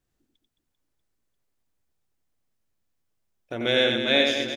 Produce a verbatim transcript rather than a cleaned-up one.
تمام ماشي.